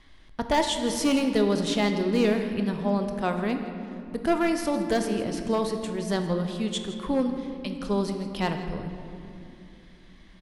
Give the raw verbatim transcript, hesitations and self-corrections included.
Attached to the ceiling there was a chandelier in a holland covering, the covering so dusty as closely to resemble a huge cocoon enclosing a caterpillar.